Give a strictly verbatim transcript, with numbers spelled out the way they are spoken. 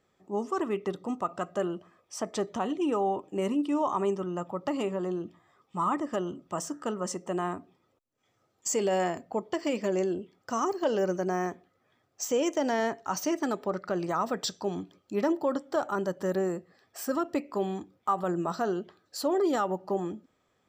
ஒவ்வொரு வீட்டிற்கும் பக்கத்தில் சற்று தள்ளியோ நெருங்கியோ அமைந்துள்ள கொட்டகைகளில் மாடுகள் பசுக்கள் வசித்தன. சில கொட்டகைகளில் கார்கள் இருந்தன. சேதன அசேதன பொருட்கள் யாவற்றுக்கும் இடம் கொடுத்த அந்த தெரு சிவப்பிக்கும் அவள் மகள் சோனையாவுக்கும்